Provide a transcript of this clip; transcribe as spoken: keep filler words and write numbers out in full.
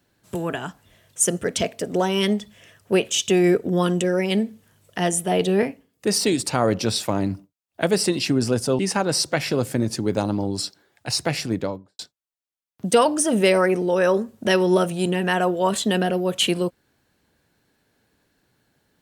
border some protected land, which do wander in as they do. This suits Tara just fine. Ever since she was little, she's had a special affinity with animals, especially dogs. Dogs are very loyal. They will love you no matter what, no matter what you look.